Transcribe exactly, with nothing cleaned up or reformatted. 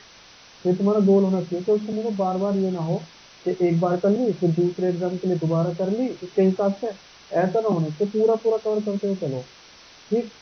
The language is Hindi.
ये तुम्हारा गोल होना चाहिए कि उसको मेरे बार बार ये ना हो कि एक बार कर ली फिर दूसरे एग्जाम के लिए दोबारा कर ली, इसके हिसाब से ऐसा ना होना चाहिए, पूरा पूरा कवर करते हुए चलो। ठीक।